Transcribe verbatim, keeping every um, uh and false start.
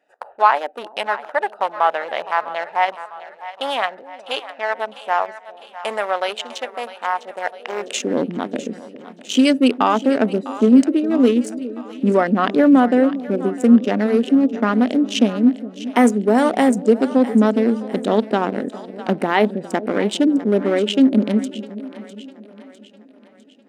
quiet the inner critical mother they have in their heads, and take care of themselves in the relationship they have with their actual mothers. She is the author of the soon-to-be-released You Are Not Your Mother, Releasing Generational Trauma and Shame, as well as Difficult Mothers, Adult Daughters, a guide for separation, liberation, and intimacy.